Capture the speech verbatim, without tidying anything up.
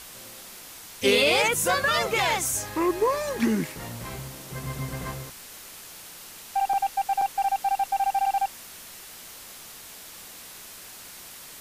It's Among Us! Among Us!